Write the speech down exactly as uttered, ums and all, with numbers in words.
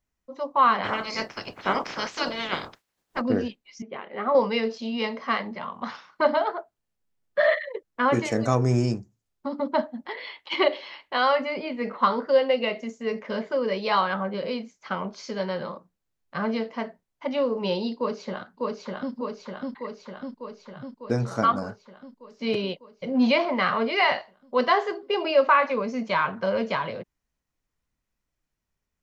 说错话，然后就是特比较咳嗽的这种，他估对，计就是假的。然后我没有去医院看，你知道吗？然后就是。就全靠命硬。然后就一直狂喝那个就是咳嗽的药，然后就一直常吃的那种，然后就他他就免疫过去了，过去了，过去了，过去了，过去了，过真去了，啊，过狠呐、去了，过去。对，你觉得很难？我觉得我当时并没有发觉我是甲得了甲流。